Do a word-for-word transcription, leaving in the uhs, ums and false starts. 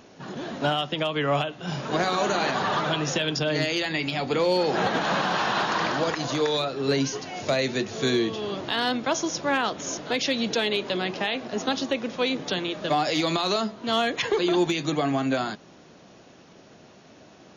No, I think I'll be right. Well, how old are you? I'm only seventeen. Yeah, you don't need any help at all. What is your least favoured food? Um, Brussels sprouts. Make sure you don't eat them, okay? As much as they're good for you, don't eat them. Are you a mother? No. But you will be a good one one day.